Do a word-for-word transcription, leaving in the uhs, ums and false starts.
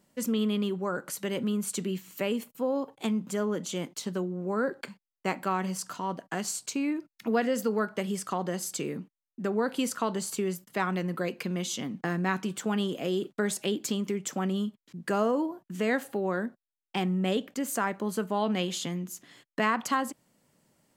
doesn't mean any works, but it means to be faithful and diligent to the work that God has called us to. What is the work that he's called us to? The work he's called us to is found in the Great Commission. Uh, Matthew twenty-eight, verse eighteen through twenty. Go, therefore, and make disciples of all nations, baptizing